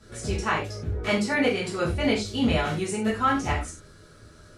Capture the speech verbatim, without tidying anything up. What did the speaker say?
you typed and turn it into a finished email using the context